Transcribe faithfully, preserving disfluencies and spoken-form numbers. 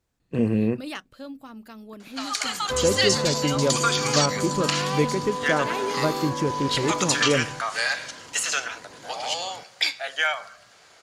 Ừm hứm. Mớiอยากเพิ่มความกังวลให้ลูกหลาน Sẽ chia sẻ kinh nghiệm và kỹ thuật về cách thức chạm và chỉnh sửa tư thế cho học viên.